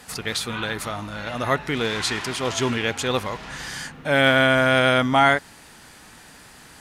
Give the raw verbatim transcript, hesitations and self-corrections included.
Of de rest van hun leven aan, uh, aan de hartpillen zitten, zoals Johnny Depp zelf ook. Uh, maar